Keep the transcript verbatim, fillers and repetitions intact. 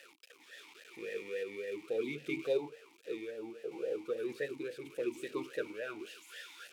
políticos, políticos